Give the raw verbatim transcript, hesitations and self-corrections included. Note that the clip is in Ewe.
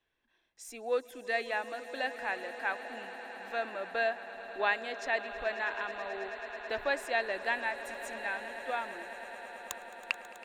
si wotu ɖe yame kple ka le ka kum ve me be wòanye tsaɖiƒe na amewo. Teƒe sia le Ghana titina nutoa me.